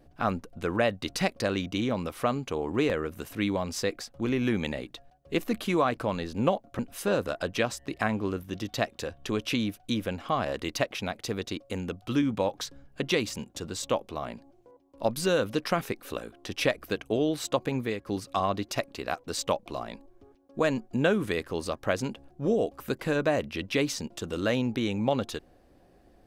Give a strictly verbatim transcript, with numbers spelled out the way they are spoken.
and the red detect L E D on the front or rear of the three one six will illuminate. If the Q icon is not present, further adjust the angle of the detector to achieve even higher detection activity in the blue box adjacent to the stop line. Observe the traffic flow to check that all stopping vehicles are detected at the stop line. When no vehicles are present, walk the curb edge adjacent to the lane being monitored.